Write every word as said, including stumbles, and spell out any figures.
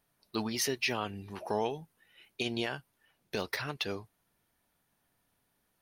Louisa John Rohl, Enya Belcanto.